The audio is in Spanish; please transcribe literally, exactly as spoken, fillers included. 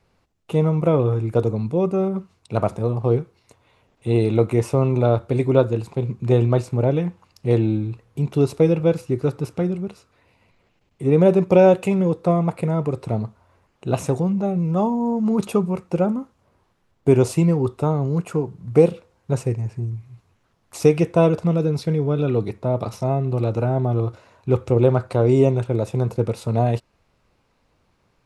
¿Qué he nombrado? El gato con bota, la parte dos, obvio. Eh, lo que son las películas del, Sp- del Miles Morales, el Into the Spider-Verse y Across the Spider-Verse. Y la primera temporada de Arcane me gustaba más que nada por trama. La segunda no mucho por trama, pero sí me gustaba mucho ver la serie. Así. Sé que estaba prestando la atención igual a lo que estaba pasando, la trama, lo- los problemas que había en la relación entre personajes.